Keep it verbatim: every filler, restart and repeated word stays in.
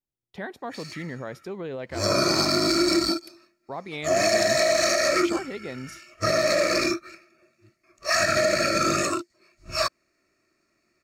Terrence Marshall Junior, who I still really like, out of Robbie Anderson, Rashard Higgins.